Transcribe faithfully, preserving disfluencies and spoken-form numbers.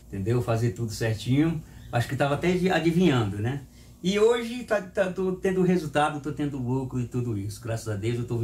entendeu? Fazer tudo certinho. Acho que estava até adivinhando, né? E hoje tá, tá, tô tendo resultado, tô tendo lucro e tudo isso. Graças a Deus eu tô